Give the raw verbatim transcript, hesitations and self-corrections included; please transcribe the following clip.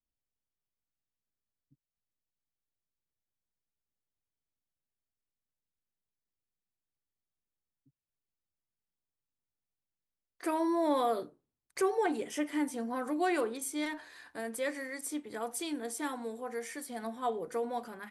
周末周末也是看情况，如果有一些嗯截止日期比较近的项目或者事情的话，我周末可能